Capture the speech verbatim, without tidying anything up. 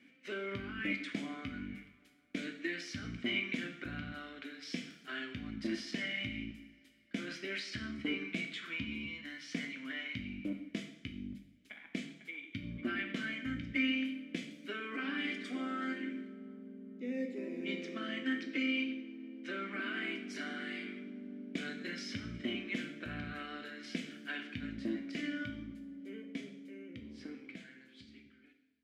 the right one, but there's something about us I want to say, 'cause there's something between us anyway. I might not be the right one, it might not be the right time, but there's something about us I've got to do.